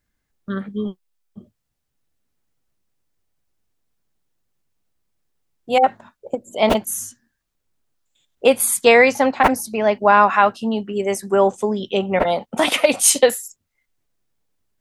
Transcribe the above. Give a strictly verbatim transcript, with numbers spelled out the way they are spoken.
Mhm. Yep. It's and it's it's scary sometimes to be like, wow, how can you be this willfully ignorant? Like I just